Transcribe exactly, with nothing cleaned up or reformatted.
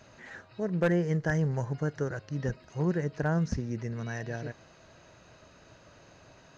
और बड़े इंतहाई मोहब्बत और अकीदत और एहतराम से ये दिन मनाया जा रहा है।